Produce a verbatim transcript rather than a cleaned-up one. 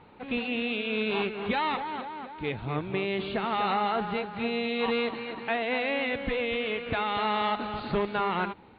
क्या कि हमेशा जिक्र ए बेटा सुना